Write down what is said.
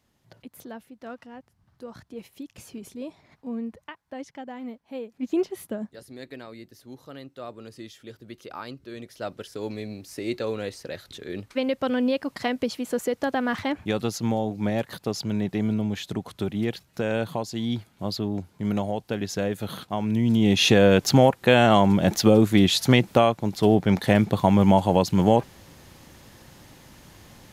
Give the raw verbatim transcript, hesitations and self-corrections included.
Jetzt laufe ich hier gerade durch die Fixhäuschen und ah, da ist gerade eine. Hey, wie findest du es da? Ja, also wir gehen auch jedes Wochenende da, aber es ist vielleicht ein bisschen eintönig, aber so mit dem See da unten ist es recht schön. Wenn jemand noch nie gecampt ist, wieso sollte er das machen? Ja, dass man merkt, dass man nicht immer nur strukturiert äh, kann sein kann. Also in einem Hotel ist es einfach, am neun Uhr ist äh, zum Morgen, am zwölf Uhr ist zum Mittag und so. Beim Campen kann man machen, was man will.